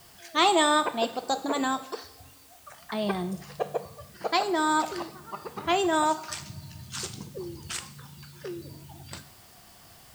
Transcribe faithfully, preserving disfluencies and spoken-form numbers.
Hi, Nok. Naiputot naman, Nok. Ayan. Hi, Nok. Hi, Nok.